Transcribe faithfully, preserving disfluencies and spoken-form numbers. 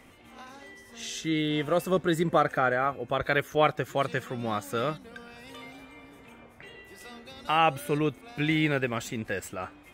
Și vreau să vă prezint parcarea, o parcare foarte, foarte frumoasă. Absolut plină de mașini Tesla.